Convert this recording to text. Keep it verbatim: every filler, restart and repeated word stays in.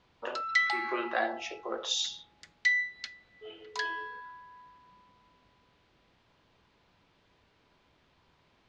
people than shepherds.